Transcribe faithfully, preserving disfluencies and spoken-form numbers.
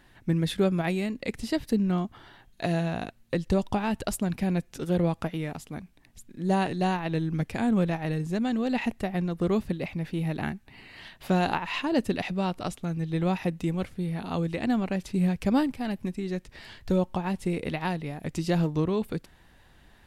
من مشروع معين اكتشفت إنه آه التوقعات أصلا كانت غير واقعية أصلا، لا لا على المكان ولا على الزمن ولا حتى عن الظروف اللي إحنا فيها الآن. فحالة الإحباط أصلا اللي الواحد يمر فيها أو اللي أنا مريت فيها كمان كانت نتيجة توقعاتي العالية اتجاه الظروف